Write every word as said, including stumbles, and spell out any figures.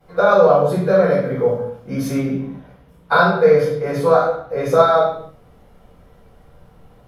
dado a un sistema eléctrico. Y si antes esa, esa